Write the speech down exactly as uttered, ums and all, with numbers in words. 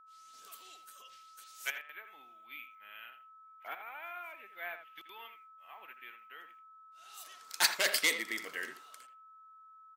Man, that move weak, man. Ah, you grab do him. I would have did him dirty. I can't do people dirty.